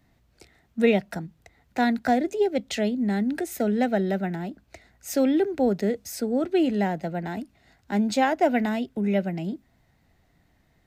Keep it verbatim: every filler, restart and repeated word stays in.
விளக்கம்: தான் கருதியவற்றை நன்கு சொல்ல வல்லவனாய், சொல்லும்போது சோர்வு இல்லாதவனாய், அஞ்சாதவனாய் உள்ளவனை